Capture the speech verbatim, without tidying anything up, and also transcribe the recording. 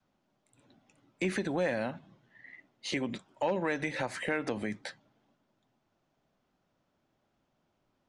If it were, he would already have heard of it.